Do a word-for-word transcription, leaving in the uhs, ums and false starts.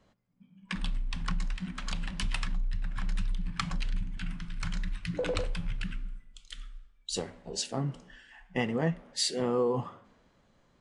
Sorry, that was fun. Anyway, so